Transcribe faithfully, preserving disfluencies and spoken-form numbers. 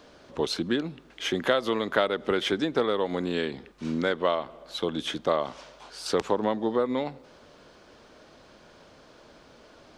posibil și în cazul în care președintele României ne va solicita să formăm guvernul,